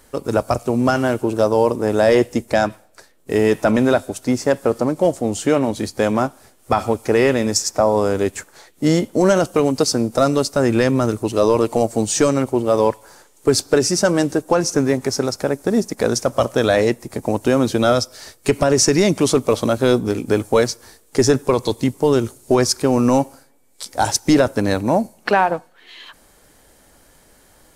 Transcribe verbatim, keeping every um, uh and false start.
de la parte humana del juzgador, de la ética, eh, también de la justicia, pero también cómo funciona un sistema bajo creer en ese Estado de Derecho. Y una de las preguntas, entrando a este dilema del juzgador, de cómo funciona el juzgador, pues precisamente cuáles tendrían que ser las características de esta parte de la ética, como tú ya mencionabas, que parecería incluso el personaje del, del juez, que es el prototipo del juez que uno aspira a tener, ¿no? Claro.